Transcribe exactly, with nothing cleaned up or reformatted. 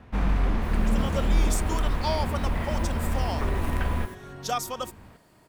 Some of the leaves stood in awe when approaching far. Just for the